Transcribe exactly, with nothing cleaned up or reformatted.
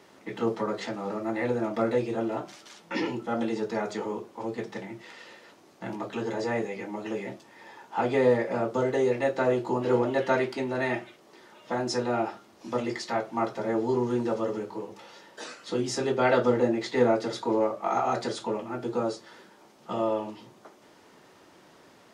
ಇಟ್ರೋ production ಅವರು. ನಾನು ಹೇಳಿದೆ ನಾನು ಬರ್ಡೇಗೆ ಇರಲ್ಲ, ಫ್ಯಾಮಿಲಿ ಜೊತೆ ಆಚೆ ಹೋಗಿ ಹೋಗಿರ್ತೀನಿ, ನನ್ನ ಮಕ್ಳಿಗೆ ರಜಾ ಇದೆ ಈಗ ಮಗಳಿಗೆ. ಹಾಗೆ ಬರ್ಡೇ ಎರಡನೇ ತಾರೀಕು ಅಂದರೆ ಒಂದನೇ ತಾರೀಕಿಂದನೇ ಫ್ಯಾನ್ಸ್ ಎಲ್ಲ ಬರ್ಲಿಕ್ಕೆ ಸ್ಟಾರ್ಟ್ ಮಾಡ್ತಾರೆ, ಊರೂರಿಂದ ಬರಬೇಕು. ಸೊ ಈ ಸಲ ಬೇಡ ಬರ್ಡೇ, ನೆಕ್ಸ್ಟ್ ಇಯರ್ ಆಚರಿಸ್ಕೊ ಆಚರಿಸ್ಕೊಳ್ಳೋಣ ಬಿಕಾಸ್